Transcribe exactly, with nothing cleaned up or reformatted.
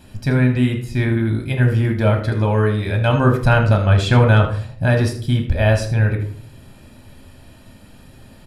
to indeed to interview Doctor Laurie a number of times on my show now, and I just keep asking her to